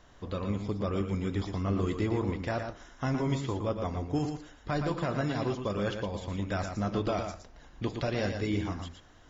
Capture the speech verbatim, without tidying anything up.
و در آن خود برای بنیاد خانه لای دیوار میکرد. هنگامی صحبت به ما گفت پیدا کردن عروس برایش به آسانی دست نداده است. دختری از دی هنوز